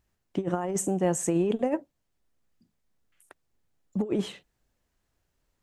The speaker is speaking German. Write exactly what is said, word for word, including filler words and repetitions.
die Reisen der Seele, wo ich